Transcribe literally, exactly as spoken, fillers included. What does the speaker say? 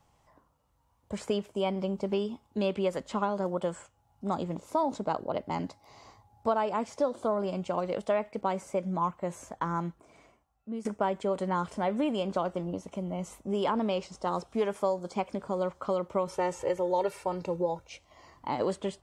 perceived the ending to be. Maybe as a child I would have not even thought about what it meant, but I, I still thoroughly enjoyed it. It was directed by Sid Marcus, um, music by Joe Donat, and I really enjoyed the music in this. The animation style is beautiful, the Technicolor colour process is a lot of fun to watch. Uh, it was just